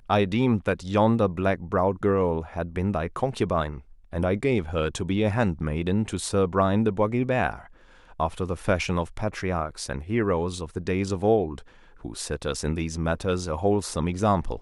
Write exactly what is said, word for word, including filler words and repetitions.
I deemed that yonder black-browed girl had been thy concubine, and I gave her to be a handmaiden to Sir Brian de Bois Guilbert, after the fashion of patriarchs and heroes of the days of old, who set us in these matters a wholesome example.